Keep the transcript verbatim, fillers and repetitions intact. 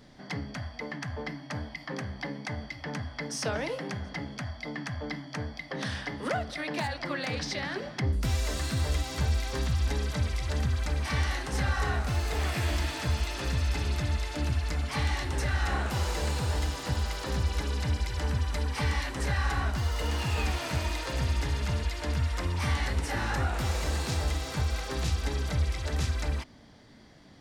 Sorry? Root recalculation.